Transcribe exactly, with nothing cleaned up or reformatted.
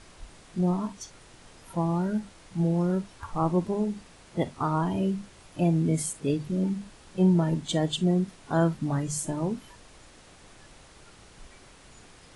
not far more probable that I am mistaken in my judgment of myself?